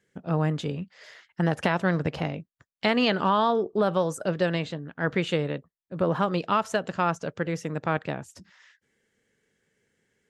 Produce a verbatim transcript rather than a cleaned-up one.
O N G. And that's Catherine with a K. Any and all levels of donation are appreciated. It will help me offset the cost of producing the podcast.